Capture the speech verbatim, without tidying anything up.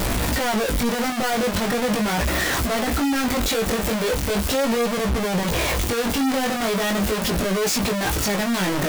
കാവ് തിരുവമ്പാടി ഭഗവതിമാർ വടക്കുംനാഥ ക്ഷേത്രത്തിന്റെ തെക്കേ ഗോപുരത്തിലൂടെ തേക്കിൻകാട് മൈതാനത്തേക്ക് പ്രവേശിക്കുന്ന ചടങ്ങാണിത്.